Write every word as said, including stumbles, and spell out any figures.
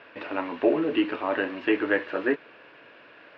Metalllange Bohle, die gerade im Sägewerk zersägt.